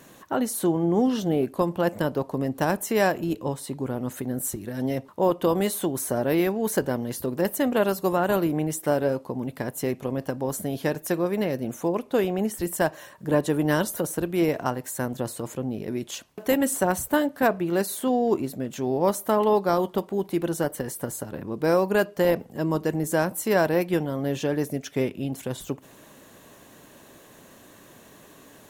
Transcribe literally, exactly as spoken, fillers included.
ali su nužni kompletna dokumentacija i osigurano finansiranje. O tome su u Sarajevu sedamnaestog decembra razgovarali ministar komunikacija i prometa Bosne i Hercegovine Edin Forto i ministrica građevinarstva Srbije Aleksandra Sofronijević. Teme sastanka bile su, između ostalog, autoput i brza cesta Sarajevo-Beograd te modernizacija regionalne željezničke infrastrukture.